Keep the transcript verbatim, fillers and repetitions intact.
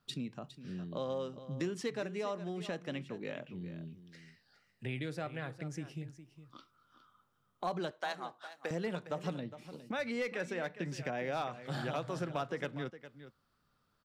नहीं था, uh, दिल से कर दिया और वो शायद कनेक्ट हो गया यार। रेडियो से आपने एक्टिंग सीखी है? अब लगता है हाँ, पहले लगता था नहीं, मैं ये कैसे एक्टिंग सिखाएगा, यहाँ तो सिर्फ बातें करनी होती।